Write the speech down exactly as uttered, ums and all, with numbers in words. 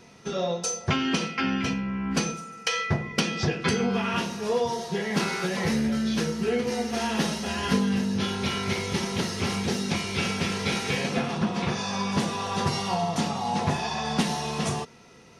She blew my whole damn thing. She blew my mind. And